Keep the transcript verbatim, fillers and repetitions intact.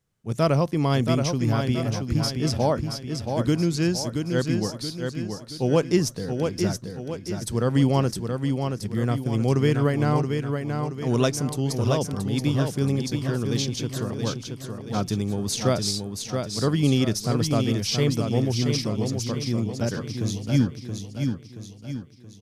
Without a healthy mind, being truly happy and truly happy is hard. The good news is, therapy works. Therapy works. But what is therapy? What is there? It's whatever you want it to. Whatever you want it to. If you're not feeling motivated right now, motivated right now, and would like some tools to help, or maybe you're feeling insecure in relationships or at work, not dealing well with stress. Whatever you need, it's time to stop being ashamed of normal human struggles and start feeling better because you, because you, because you.